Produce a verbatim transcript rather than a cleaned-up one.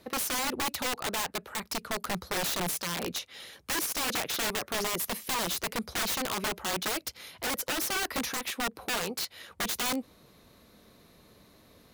episode, we talk about the practical completion stage. This stage actually represents the finish, the completion of your project, and it's also a contractual point which then